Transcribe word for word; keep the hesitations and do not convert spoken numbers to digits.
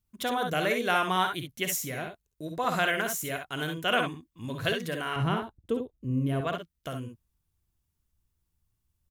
चमदलैलामा इत्यस्य उपहरणस्य अनन्तरं मुघल्जनाः तु न्यवर्तन्त।